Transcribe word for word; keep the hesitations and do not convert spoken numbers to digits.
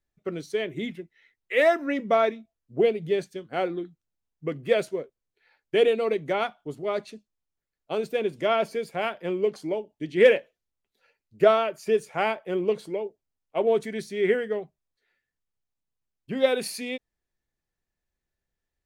from the Sanhedrin. Everybody went against him. Hallelujah. But guess what? They didn't know that God was watching. Understand this, God sits high and looks low. Did you hear that? God sits high and looks low. I want you to see it. Here we go. You got to see it.